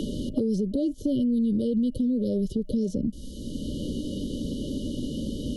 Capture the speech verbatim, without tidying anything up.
It was a good thing when you made me come away with your cousin.